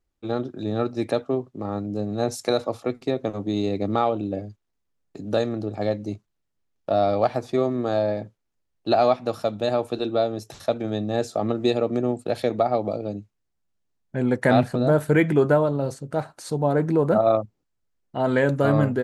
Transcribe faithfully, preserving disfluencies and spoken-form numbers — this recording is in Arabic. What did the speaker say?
ليوناردو ليوناردو دي كابرو مع عند الناس كده في أفريقيا، كانوا بيجمعوا ال- الدايموند والحاجات دي. فواحد فيهم آه، لقى واحدة وخباها، وفضل بقى مستخبي من الناس وعمال بيهرب منهم، في الآخر باعها وبقى غني. اللي كان عارفه مخباها ده؟ في رجله ده ولا تحت صبع رجله ده؟ اه. اه، اللي هي اه. الدايموند